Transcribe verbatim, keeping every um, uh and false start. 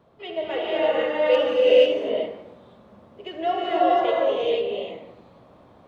In my children's face because no one will take me again.